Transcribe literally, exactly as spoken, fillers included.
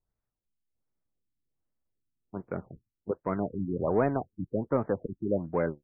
Entonces, le pone y la buena y entonces el sí la envuelve.